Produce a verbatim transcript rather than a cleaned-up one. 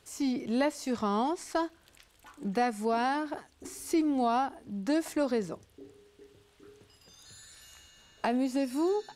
Si l'assurance d'avoir six mois de floraison. Amusez-vous